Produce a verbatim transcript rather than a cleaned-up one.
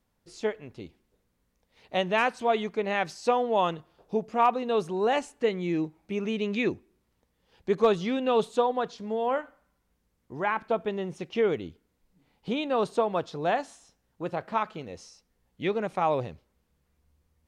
certainty. And that's why you can have someone who probably knows less than you be leading you. Because you know so much more wrapped up in insecurity. He knows so much less with a cockiness. You're going to follow him.